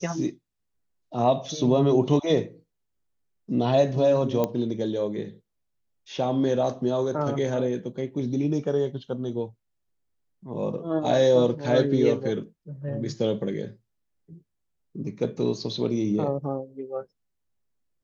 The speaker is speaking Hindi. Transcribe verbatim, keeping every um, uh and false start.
कि हम सी- आप सुबह में हम्म, उठोगे, नहाए धोए और हम्म, जॉब के लिए निकल जाओगे। शाम में रात में आओगे हाँ थके हाँ हारे, तो कहीं कुछ दिल ही नहीं करेगा कुछ करने को। और हाँ आए और खाए हाँ, पिए ये और बात फिर तो है। बिस्तर पर पड़ गए। दिक्कत तो सबसे बड़ी यही है। हाँ हाँ, ये बात